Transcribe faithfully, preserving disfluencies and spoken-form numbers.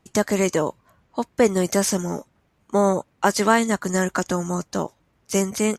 いたけれど、ほっぺの痛さも、もう味わえなくなるかと思うと、全然